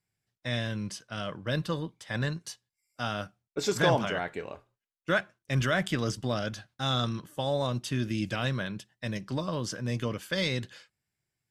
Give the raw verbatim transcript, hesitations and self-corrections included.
and uh, rental tenant. Uh, Let's just vampire. call him Dracula. Dra- and Dracula's blood um, fall onto the diamond, and it glows, and they go to fade.